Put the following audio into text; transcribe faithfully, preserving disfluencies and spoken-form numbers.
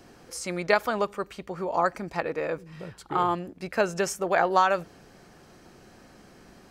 We definitely look for people who are competitive. That's good. Um, because just the way a lot of